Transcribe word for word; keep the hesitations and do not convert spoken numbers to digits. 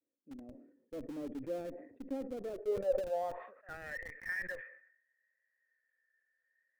you know, something like the drive. She talked about that four nothing loss. Uh, it kind of